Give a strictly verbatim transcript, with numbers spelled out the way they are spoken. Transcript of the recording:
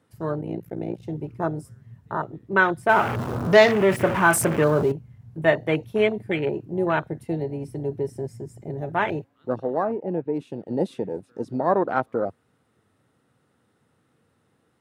and the information becomes uh, mounts up, then there's the possibility that they can create new opportunities and new businesses in Hawaii. The Hawaii Innovation Initiative is modeled after a